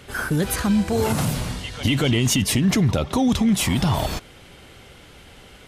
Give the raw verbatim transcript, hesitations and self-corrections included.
何参波，一个联系群众的沟通渠道。